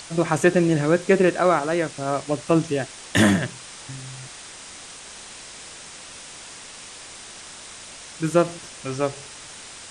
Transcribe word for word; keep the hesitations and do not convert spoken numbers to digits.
برضه حسيت ان الهوايات كترت قوي عليا فبطلت يعني. بالظبط بالظبط.